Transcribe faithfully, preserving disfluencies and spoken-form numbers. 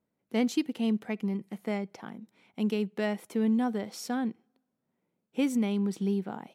Then she became pregnant a third time and gave birth to another son. His name was Levi.